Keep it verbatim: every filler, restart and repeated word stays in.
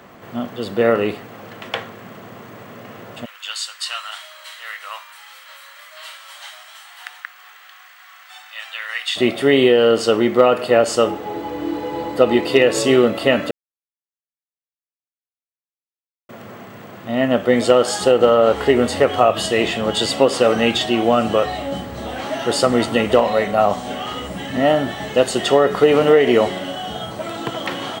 No, just barely. Trying to adjust antenna. There we go. And their H D three is a rebroadcast of W K S U in Kent. And it brings us to the Cleveland's hip hop station, which is supposed to have an H D one, but for some reason they don't right now. And that's the tour of Cleveland Radio.